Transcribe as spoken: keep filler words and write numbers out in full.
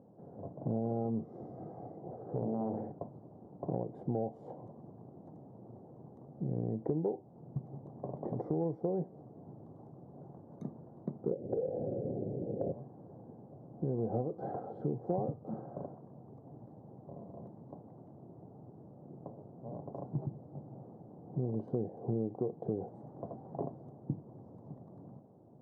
Um, for Alex Moss uh, gimbal controller, sorry. But there we have it so far. Obviously we've got to